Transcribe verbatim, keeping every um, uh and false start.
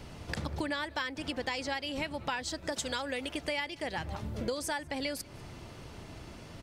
कुणाल पांडे की बताई जा रही है वो पार्षद का चुनाव लड़ने की तैयारी कर रहा था। दो साल पहले उस